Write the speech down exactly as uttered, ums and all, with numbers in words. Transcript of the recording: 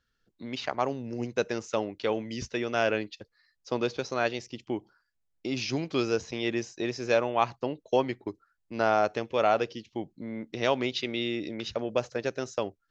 me chamaram muita atenção, que é o Mista e o Narancia. São dois personagens que, tipo, e juntos, assim, eles, eles fizeram um ar tão cômico na temporada que, tipo, realmente me, me chamou bastante atenção.